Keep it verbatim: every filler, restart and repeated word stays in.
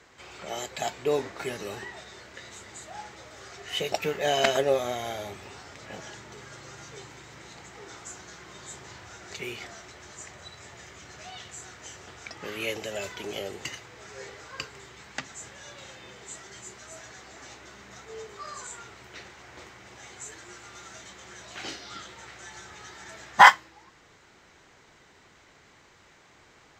uh, top dog yan, no? Century, uh, ano, uh, okay. Merienda natin yan.